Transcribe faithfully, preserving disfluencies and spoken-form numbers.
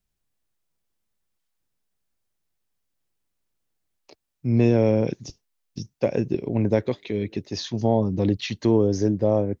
Mais euh, di- di- t'as- on est d'accord que, que tu es souvent dans les tutos euh, Zelda,